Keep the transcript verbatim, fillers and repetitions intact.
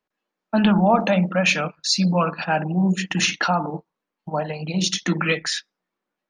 Under wartime pressure, Seaborg had moved to Chicago while engaged to Griggs.